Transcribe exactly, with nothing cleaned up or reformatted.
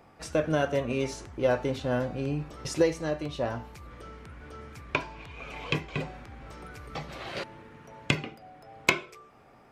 Next step natin is i-atin siyang i-slice natin siya.